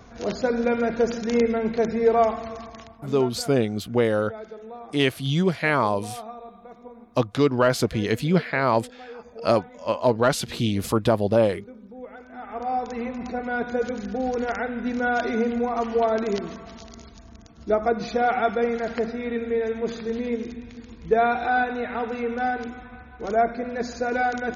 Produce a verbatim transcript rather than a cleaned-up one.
Those things where if you have a good recipe, if you have a, a, a recipe for deviled egg, لقد شاع بين كثير من المسلمين داءان عظيمان ولكن السلامة